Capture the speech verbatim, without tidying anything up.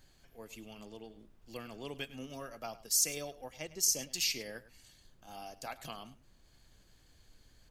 or if you want to little learn a little bit more about the sale, or head to scent to share dot com.